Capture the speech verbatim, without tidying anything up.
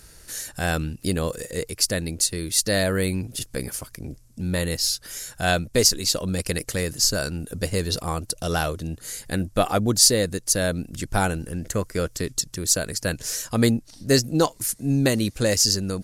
Um, you know, extending to staring, just being a fucking menace. Um, basically, sort of making it clear that certain behaviours aren't allowed. And, and but I would say that um, Japan and, and Tokyo, to, to to a certain extent, I mean, there's not many places in the